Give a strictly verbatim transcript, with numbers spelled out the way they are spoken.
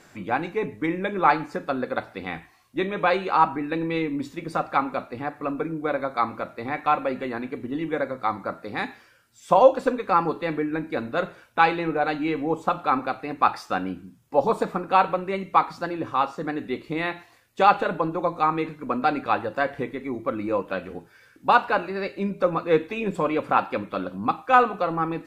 यानी कि building line से ताल्लुक रखते हैं, जिनमें भाई आप बिल्डिंग में मिस्त्री के साथ काम करते हैं, प्लम्बरिंग वगैरह का काम करते हैं, कारबाई का यानी कि बिजली वगैरह का काम करते हैं। सौ किस्म के काम होते हैं बिल्डिंग के अंदर, टाइलें वगैरह ये वो सब काम करते हैं पाकिस्तानी। बहुत से फनकार बंदे हैं पाकिस्तानी लिहाज से मैंने देखे हैं, चार चार बंदों का काम एक एक बंदा निकाल जाता है, ठेके के ऊपर लिया होता है। जो बात कर लेते हैं इन तीन सॉरी अफराद के मुताल्लिक, मक्का अल मुकरमा में